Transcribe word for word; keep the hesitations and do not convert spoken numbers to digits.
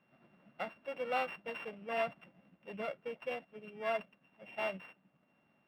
After the last person left, the doctor carefully wiped his hands.